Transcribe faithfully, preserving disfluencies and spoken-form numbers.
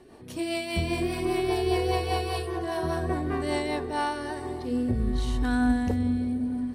King of their bodies shine.